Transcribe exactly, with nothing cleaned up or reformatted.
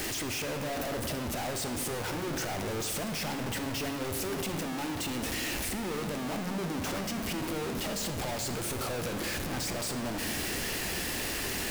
History showed that out of ten thousand four hundred travelers from China between January thirteenth and nineteenth, fewer than one hundred twenty people tested positive for COVID. That's less than one.